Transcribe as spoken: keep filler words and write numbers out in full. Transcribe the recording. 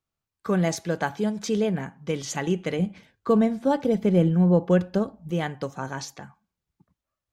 Con la explotación chilena del salitre comenzó a crecer el nuevo puerto de Antofagasta.